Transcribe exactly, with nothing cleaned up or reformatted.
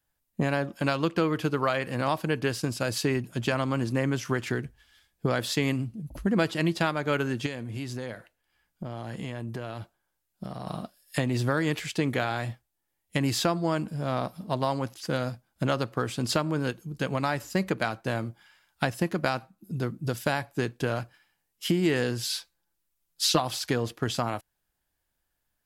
And I and I looked over to the right, and off in a distance, I see a gentleman. His name is Richard, who I've seen pretty much any time I go to the gym. He's there, uh, and uh, uh, and he's a very interesting guy, and he's someone, uh, along with uh, another person, someone that that when I think about them, I think about the the fact that uh, he is soft skills personified.